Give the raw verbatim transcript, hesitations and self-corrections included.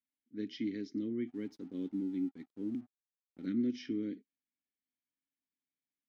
that she has no regrets about moving back home, but I'm not sure